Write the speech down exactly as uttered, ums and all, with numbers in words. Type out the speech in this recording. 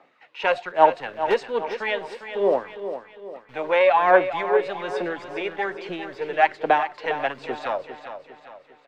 Chester Elton. This will transform the way our viewers and listeners lead their teams in the next about ten minutes or so.